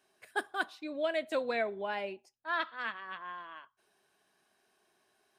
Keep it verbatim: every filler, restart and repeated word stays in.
She wanted to wear white.